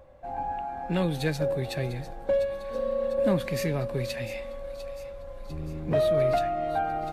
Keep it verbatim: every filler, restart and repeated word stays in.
न उस जैसा कोई चाहिए, न उसके सिवा कोई चाहिए, बस वही चाहिए।